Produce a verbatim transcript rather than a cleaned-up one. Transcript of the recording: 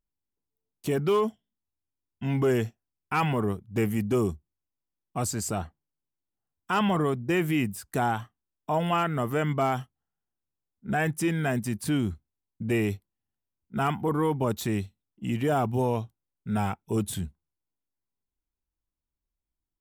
Kedu mgbe a mụrụ Davido? Ọsịsa: a mụrụ David ka ọnwa Nọvemba nineteen ninety-two dị na mkpụrụ ụbọchị iri abụọ na otu.